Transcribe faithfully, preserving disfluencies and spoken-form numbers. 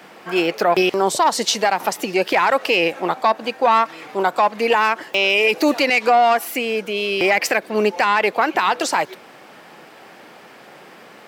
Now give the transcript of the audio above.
dietro. E non so se ci darà fastidio, è chiaro che una Coop di qua, una Coop di là e tutti i negozi di extracomunitari e quant'altro, sai,